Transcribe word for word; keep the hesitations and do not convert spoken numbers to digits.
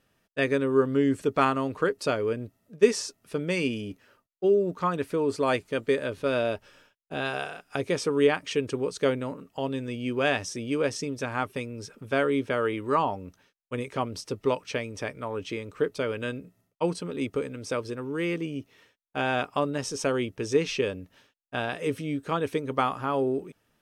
they're going to remove the ban on crypto. And this, for me, all kind of feels like a bit of a, uh, I guess, a reaction to what's going on, on in the U S. The U S seems to have things very, very wrong when it comes to blockchain technology and crypto, and then ultimately putting themselves in a really uh, unnecessary position. Uh, if you kind of think about how